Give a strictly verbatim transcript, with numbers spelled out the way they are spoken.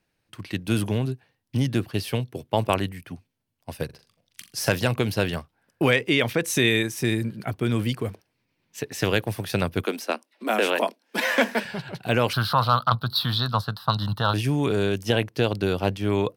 toutes les deux secondes, ni de pression pour pas en parler du tout, en fait. Ça vient comme ça vient. Ouais, et en fait, c'est, c'est un peu nos vies, quoi. C'est, c'est vrai qu'on fonctionne un peu comme ça. Bah, c'est je vrai. crois. Alors, je change un, un peu de sujet dans cette fin d'interview. Euh, directeur de radio